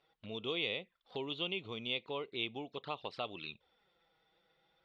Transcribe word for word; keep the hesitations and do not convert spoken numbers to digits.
মুদৈয়ে সৰুজনী ঘৈণীয়েকৰ এইবোৰ কথা সঁচা বুলি